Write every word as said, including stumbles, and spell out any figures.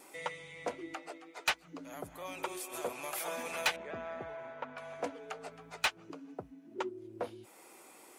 I've gone loose now, my phone up.